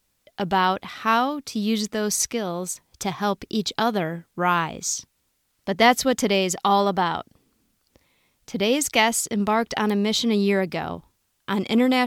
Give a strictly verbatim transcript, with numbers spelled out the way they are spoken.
about how to use those skills to help each other rise. But that's what today's all about. Today's guest embarked on a mission a year ago, on interna-